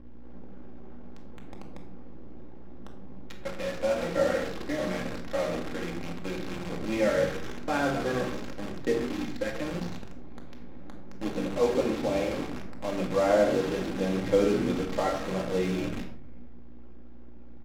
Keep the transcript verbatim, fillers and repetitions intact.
Okay, so I think our experiment is probably pretty conclusive, but we are at five minutes and fifty seconds with an open flame on the briar that has been coated with approximately